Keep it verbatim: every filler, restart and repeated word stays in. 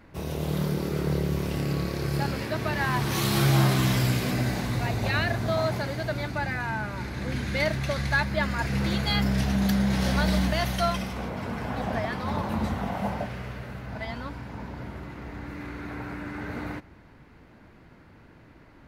Saluditos para Gallardo, saluditos también para Humberto Tapia Martínez. Te mando un beso. No, por allá no. Por allá no.